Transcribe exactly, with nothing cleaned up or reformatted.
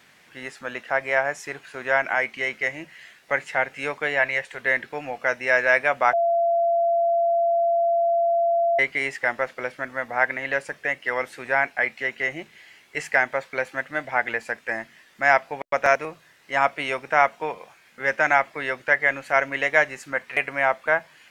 कि इसमें लिखा गया है सिर्फ सुजान आई टी आई के ही परीक्षार्थियों को यानी स्टूडेंट को मौका दिया जाएगा, बाकी के इस कैंपस प्लेसमेंट में भाग नहीं ले सकते हैं। केवल सुजान आई टी आई के ही इस कैंपस प्लेसमेंट में भाग ले सकते हैं। मैं आपको बता दूं, यहाँ पे योग्यता आपको वेतन आपको योग्यता के अनुसार मिलेगा, जिसमें ट्रेड में आपका